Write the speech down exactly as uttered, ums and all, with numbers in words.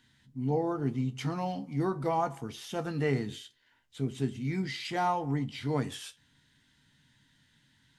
Lord, or the eternal, your God, for seven days. So it says, you shall rejoice.